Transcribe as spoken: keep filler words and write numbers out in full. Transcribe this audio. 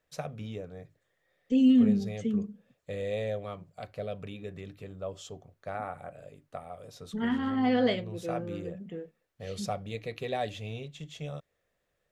sabia, né? Por Sim, exemplo, sim. é uma, aquela briga dele que ele dá o soco no cara e tal, essas coisas eu Ah, eu não, não lembro, eu sabia, lembro. né? Eu sabia que aquele agente tinha